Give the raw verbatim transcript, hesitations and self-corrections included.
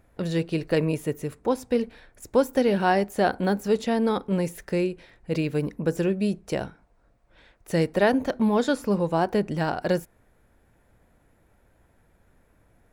Вже кілька місяців поспіль спостерігається надзвичайно низький рівень безробіття. Цей тренд може слугувати для результатів.